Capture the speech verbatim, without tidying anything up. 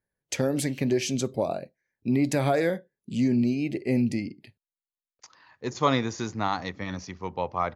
Terms and conditions apply. Need to hire? You need Indeed. It's funny, this is not a fantasy football podcast.